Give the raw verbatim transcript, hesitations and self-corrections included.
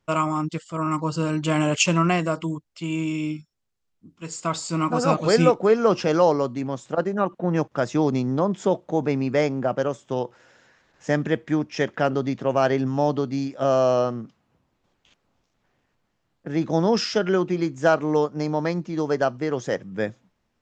andare avanti e fare una cosa del genere, cioè non è da tutti prestarsi a una No, cosa no, così. quello, quello ce l'ho, l'ho dimostrato in alcune occasioni. Non so come mi venga, però sto sempre più cercando di trovare il modo di ehm, riconoscerlo e utilizzarlo nei momenti dove davvero serve.